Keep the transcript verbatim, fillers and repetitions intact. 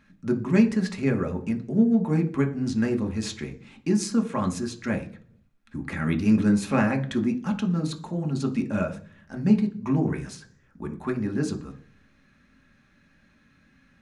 The greatest hero in all Great Britain's naval history is Sir Francis Drake, who carried England's flag to the uttermost corners of the earth and made it glorious when Queen Elizabeth